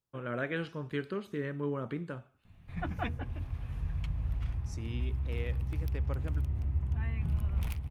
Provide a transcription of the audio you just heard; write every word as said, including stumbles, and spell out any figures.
La verdad que esos conciertos tienen muy buena pinta. Sí, eh, fíjate, por ejemplo...